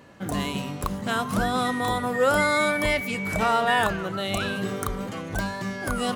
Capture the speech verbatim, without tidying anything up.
Now come on, run if you call out my name.